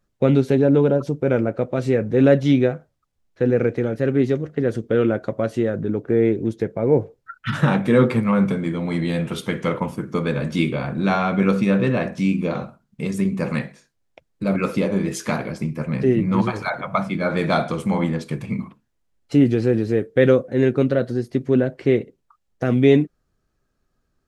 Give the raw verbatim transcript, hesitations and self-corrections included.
Cuando usted ya logra superar la capacidad de la giga, se le retira el servicio porque ya superó la capacidad de lo que usted pagó. Creo que no he entendido muy bien respecto al concepto de la giga. La velocidad de la giga es de Internet. La velocidad de descargas de Internet, Sí, no yo es sé. la capacidad de datos móviles que tengo. Sí, yo sé, yo sé. Pero en el contrato se estipula que también